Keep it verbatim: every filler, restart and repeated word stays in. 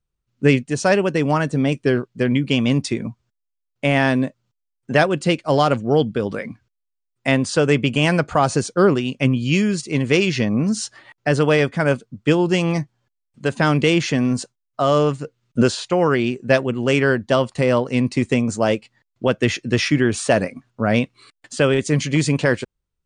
They decided what they wanted to make their, their new game into. And that would take a lot of world building. And so they began the process early and used invasions as a way of kind of building the foundations of the story that would later dovetail into things like what the sh- the shooter's setting, right? So it's introducing characters